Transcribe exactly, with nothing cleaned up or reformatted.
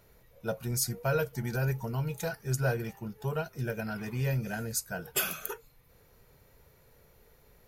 La principal actividad económica es la agricultura y la ganadería en gran escala.